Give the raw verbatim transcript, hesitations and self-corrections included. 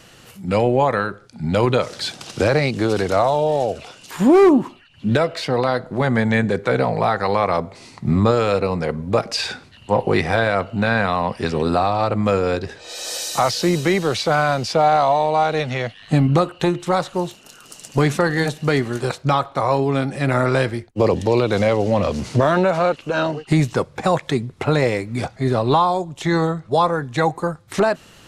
No water, no ducks. That ain't good at all. Whew! Ducks are like women in that they don't like a lot of mud on their butts. What we have now is a lot of mud. I see beaver signs, Si, all out in here. In bucktooth rascals, we figure it's beaver that's knocked a hole in, in our levee. Put a bullet in every one of them. Burn their huts down. He's the pelting plague. He's a log chewer, water joker, flat